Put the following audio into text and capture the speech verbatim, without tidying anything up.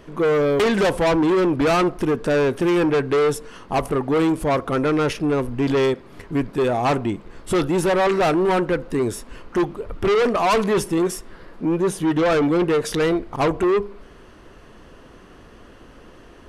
failed to form even beyond three hundred days after going for condonation of delay with the R D. So these are all the unwanted things. To prevent all these things, in this video I am going to explain how to